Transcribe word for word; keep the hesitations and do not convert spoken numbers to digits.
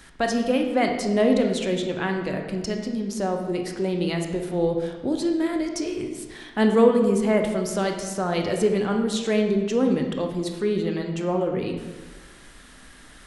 But he gave vent to no demonstration of anger, contenting himself with exclaiming as before, "What a man it is!" and rolling his head from side to side as if in unrestrained enjoyment of his freedom and drollery.